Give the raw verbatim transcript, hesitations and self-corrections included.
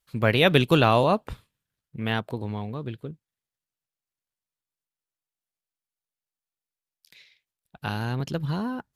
बढ़िया, बिल्कुल आओ आप। मैं आपको घुमाऊंगा बिल्कुल। आ, मतलब हाँ,